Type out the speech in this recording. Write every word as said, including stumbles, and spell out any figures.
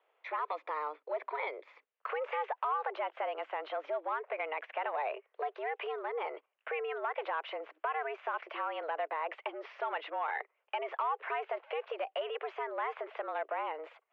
Travel styles with Quince. Quince has all the jet-setting essentials you'll want for your next getaway, like European linen, premium luggage options, buttery soft Italian leather bags, and so much more. And is all priced at fifty to eighty percent less than similar brands.